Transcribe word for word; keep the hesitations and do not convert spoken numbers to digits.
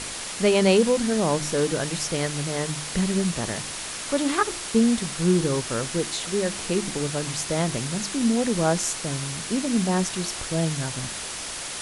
They enabled her also to understand the man better and better, for to have a thing to brood over which we are capable of understanding must be more to us than even the master's playing of it.